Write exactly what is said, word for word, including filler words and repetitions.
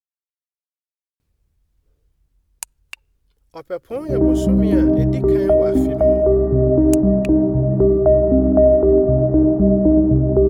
Ɔpɛpɔn yɛ bosome a edi kan wɔ afe no mu.